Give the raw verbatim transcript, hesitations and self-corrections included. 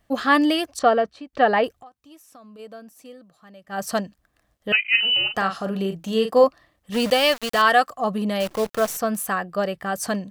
उहाँले चलचित्रलाई अति संवेदनशील भनेका छन् र निर्माताहरूले दिएको हृदयविदारक अभिनयको प्रशंसा गरेका छन्।